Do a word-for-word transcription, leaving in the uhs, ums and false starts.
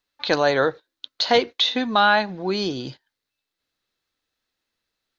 Calculator taped to my Wii.